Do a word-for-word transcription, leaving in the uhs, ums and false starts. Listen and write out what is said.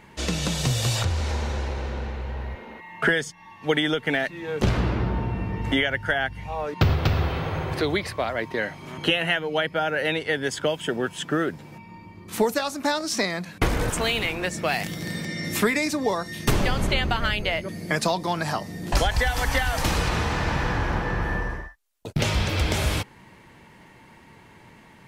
Chris, what are you looking at? You got a crack. Oh, it's a weak spot right there. Can't have it wipe out any of the sculpture. We're screwed. four thousand pounds of sand. It's leaning this way. Three days of work. Don't stand behind it. And it's all going to hell. Watch out, watch out.